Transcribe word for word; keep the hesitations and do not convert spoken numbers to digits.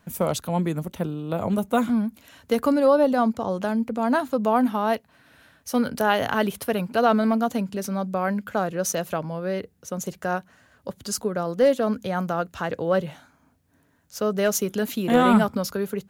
før skal man begynne å fortelle om dette? Mm. Det kommer også veldig an på alderen til barna, for barn har, sånn, det er litt forenklet da, men man kan tenke litt sånn at barn klarer å se fremover sånn cirka opp til skolealder, sånn en dag per år. Så det å si til en fireåring ja. At nå skal vi flytte